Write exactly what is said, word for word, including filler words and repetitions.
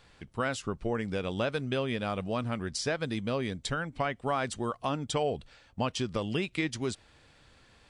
Press reporting that eleven million out of one hundred seventy million Turnpike rides were untolled. Much of the leakage was